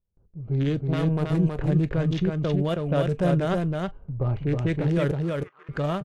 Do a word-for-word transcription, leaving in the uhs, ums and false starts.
Vietnam मधील स्थानिकांची संवाद साधताना भाषेचे काही अडथळे का?